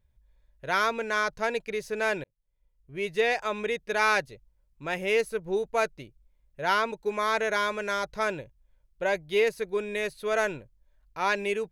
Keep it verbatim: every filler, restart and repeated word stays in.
Ramanathan Krishnan, Vijay Amritraj, Mahesh Bhupathi, Ramkumar Ramanathan, Pradnyesh Gunneswaran आ Nirupama